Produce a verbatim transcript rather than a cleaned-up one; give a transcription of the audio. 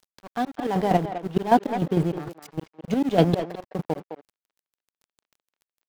anche alla gara di pugilato nei pesi massimi, giungendo al doppio posto.